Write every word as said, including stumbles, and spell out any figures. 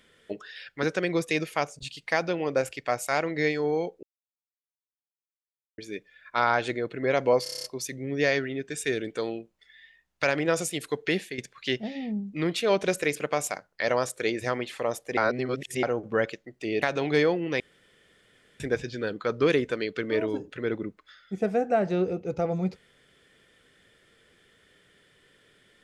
Mas eu também gostei do fato de que cada uma das que passaram ganhou. Quer dizer, a Aja ganhou o primeiro, a Boss ficou o segundo e a Irene o terceiro. Então, pra mim, nossa, assim, ficou perfeito, porque hum. não tinha outras três pra passar. Eram as três, realmente foram as três. Fizeram o bracket inteiro. Cada um ganhou um, né? Assim, dessa dinâmica. Eu adorei também o primeiro, nossa, primeiro grupo. Isso é verdade. Eu, eu, eu tava muito.